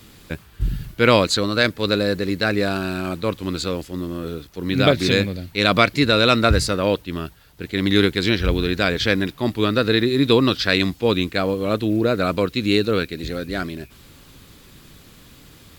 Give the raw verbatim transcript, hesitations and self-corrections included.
Però il secondo tempo delle, dell'Italia a Dortmund è stato formidabile e la partita dell'andata è stata ottima, perché le migliori occasioni ce l'ha avuto l'Italia, cioè nel computo andata e ritorno c'hai un po' di incavolatura, te la porti dietro perché diceva diamine